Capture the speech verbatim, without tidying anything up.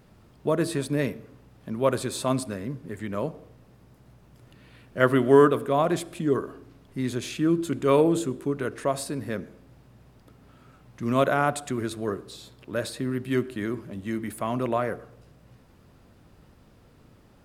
What is his name? And what is his son's name, if you know? Every word of God is pure. He is a shield to those who put their trust in him. Do not add to his words, lest he rebuke you and you be found a liar.